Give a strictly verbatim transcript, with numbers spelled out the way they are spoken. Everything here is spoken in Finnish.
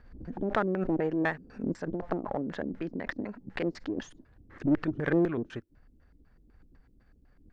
datan ympärille, missä data on sen bisneksen keskiössä. Miten se reilut sitten